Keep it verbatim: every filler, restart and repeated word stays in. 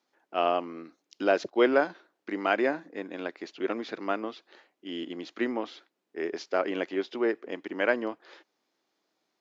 Um, la escuela primaria en, en la que estuvieron mis hermanos y, y mis primos, eh, está, y en la que yo estuve en primer año,